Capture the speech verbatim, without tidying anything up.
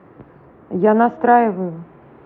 я настраиваю